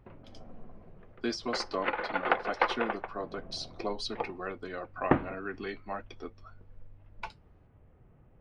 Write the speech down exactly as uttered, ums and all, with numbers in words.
This was done to manufacture the products closer to where they are primarily marketed.